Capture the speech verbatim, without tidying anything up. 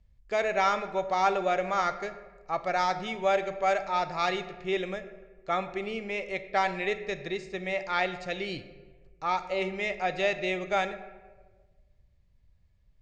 कर राम गोपाल वर्माक अपराधी वर्ग पर आधारित फिल्म कंपनीमे एकटा नृत्य दृश्यमे आयल छलीह आ एहिमे अजय देवगन